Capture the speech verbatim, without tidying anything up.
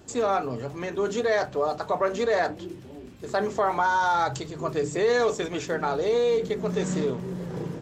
Esse ano, já emendou direto, ela tá cobrando direto. Você sabe me informar o que, que aconteceu? Vocês mexeram na lei? O que aconteceu?